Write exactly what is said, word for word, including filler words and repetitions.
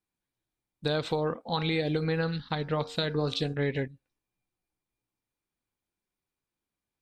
Therefore, only aluminum hydroxide was generated.